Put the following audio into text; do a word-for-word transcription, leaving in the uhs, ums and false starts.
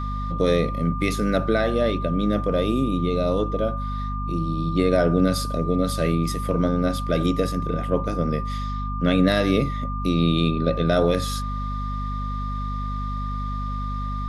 Puede, empieza en una playa y camina por ahí y llega a otra y llega a algunas, algunas ahí se forman unas playitas entre las rocas donde no hay nadie y la- el agua es